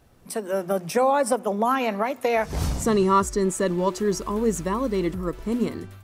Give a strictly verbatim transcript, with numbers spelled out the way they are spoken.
To the, the jaws of the lion right there. Sunny Hostin said Walters always validated her opinion.